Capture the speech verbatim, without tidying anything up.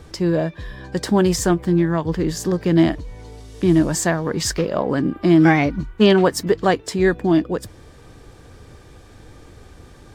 to a, a twenty-something-year-old who's looking at, you know, a salary scale and, and, right. and what's, like, to your point, what's